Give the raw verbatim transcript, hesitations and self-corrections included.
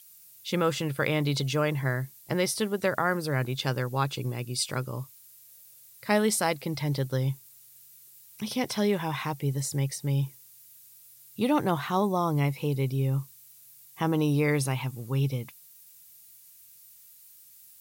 She motioned for Andy to join her, and they stood with their arms around each other watching Maggie struggle. Kylie sighed contentedly. I can't tell you how happy this makes me. You don't know how long I've hated you, how many years I have waited.